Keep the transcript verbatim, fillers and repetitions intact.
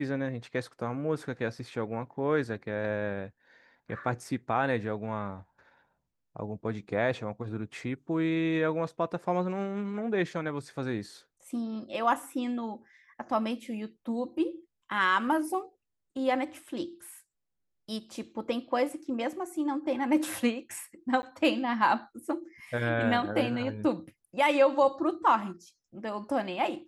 precisa, né? A gente quer escutar uma música, quer assistir alguma coisa, quer, quer participar, né, de alguma, algum podcast, alguma coisa do tipo, e algumas plataformas não, não deixam, né, você fazer isso. Sim, eu assino atualmente o YouTube, a Amazon e a Netflix. E, tipo, tem coisa que mesmo assim não tem na Netflix, não tem na Amazon É, e não é tem no verdade. YouTube. E aí eu vou pro Torrent. Então eu tô nem aí.